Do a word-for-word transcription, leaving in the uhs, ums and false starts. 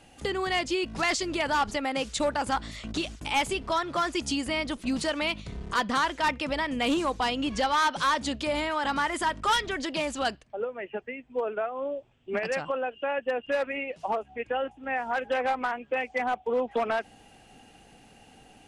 Afternoon है जी। Question किया था आपसे मैंने एक छोटा सा कि ऐसी कौन कौन सी चीजें हैं जो फ्यूचर में आधार कार्ड के बिना नहीं हो पाएंगी। जवाब आ चुके हैं और हमारे साथ कौन जुड़ चुके हैं इस वक्त। हेलो, मैं सतीश बोल रहा हूँ। मेरे अच्छा। को लगता है जैसे अभी हॉस्पिटल्स में हर जगह मांगते हैं कि हाँ प्रूफ होना